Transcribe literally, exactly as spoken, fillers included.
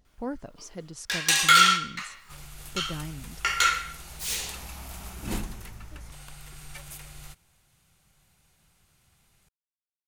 Porthos had discovered the means, the diamond.